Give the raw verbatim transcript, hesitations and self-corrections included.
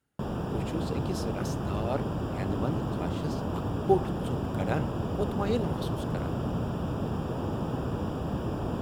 بہٕ چھس أکس رسدار ہٮ۪نہٕ منٛد خاشس اکھ بوٚڑ ژوٚپ کڑان مطمعین محسوس کران۔